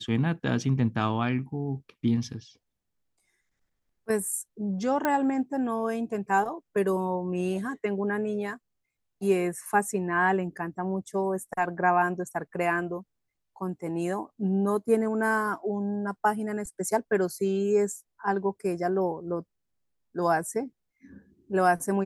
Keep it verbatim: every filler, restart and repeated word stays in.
suena? ¿Te has intentado algo? ¿Qué piensas? Pues yo realmente no he intentado, pero mi hija, tengo una niña y es fascinada, le encanta mucho estar grabando, estar creando contenido. No tiene una, una página en especial, pero sí es algo que ella lo, lo, lo hace, lo hace muy